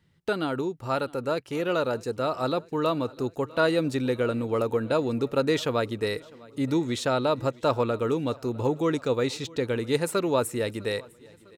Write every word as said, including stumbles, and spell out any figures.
ಕುಟ್ಟನಾಡು ಭಾರತದ ಕೇರಳ ರಾಜ್ಯದ ಅಲಪ್ಪುಳ ಮತ್ತು ಕೊಟ್ಟಾಯಂ ಜಿಲ್ಲೆಗಳನ್ನು ಒಳಗೊಂಡ ಒಂದು ಪ್ರದೇಶವಾಗಿದೆ, ಇದು ವಿಶಾಲ ಭತ್ತ ಹೊಲಗಳು ಮತ್ತು ಭೌಗೋಳಿಕ ವೈಶಿಷ್ಟ್ಯಗಳಿಗೆ ಹೆಸರುವಾಸಿಯಾಗಿದೆ.